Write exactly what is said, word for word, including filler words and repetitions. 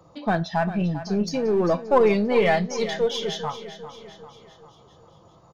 这款产品已经进入了货运内燃机车市场。